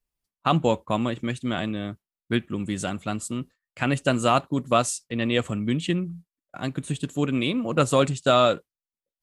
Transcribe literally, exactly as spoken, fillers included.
Hamburg komme, ich möchte mir eine Wildblumenwiese anpflanzen, kann ich dann Saatgut, was in der Nähe von München angezüchtet wurde, nehmen oder sollte ich da